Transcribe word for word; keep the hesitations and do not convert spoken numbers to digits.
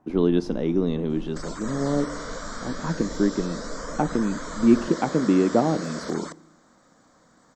was really just an alien who was just like, you know what? I, I can freaking, I can be, a, I can be a god in this world.